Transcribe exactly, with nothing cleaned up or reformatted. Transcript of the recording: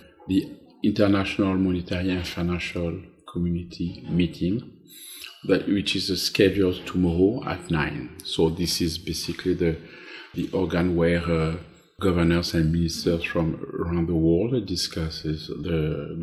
the International Monetary and Financial Community meeting, that, which is scheduled tomorrow at nine. So this is basically the, the organ where uh, governors and ministers from around the world discusses the